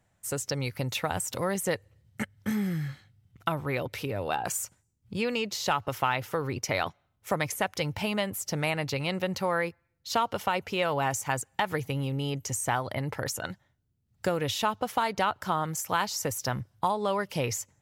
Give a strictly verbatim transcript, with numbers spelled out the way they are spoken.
System you can trust, or is it a real P O S? You need Shopify for retail. From accepting payments to managing inventory, Shopify P O S has everything you need to sell in person. Go to shopify.com slash system, all lowercase,